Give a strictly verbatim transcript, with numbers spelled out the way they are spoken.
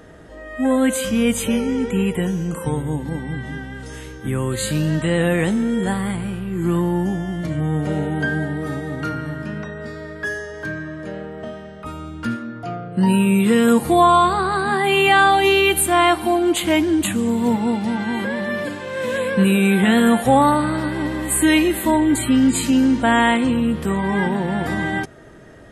我切切地等候有心的人来入目。女人花摇曳在红尘中，女人花随风轻轻摆动。